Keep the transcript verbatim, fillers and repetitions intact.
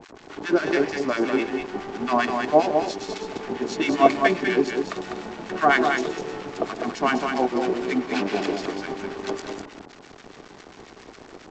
Do that ever so slowly, nine dots. You can see my fingers drag. I'm trying to hold all the ping pong balls.